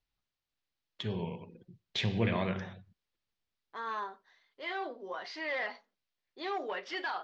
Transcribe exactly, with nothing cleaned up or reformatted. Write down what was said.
就挺无聊的。啊，因为我是，因为我知道